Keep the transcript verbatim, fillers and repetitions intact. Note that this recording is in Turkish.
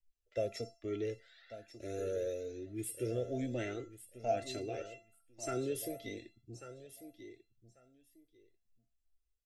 daha çok böyle e, düsturuna uymayan parçalar. Sen diyorsun ki sen diyorsun ki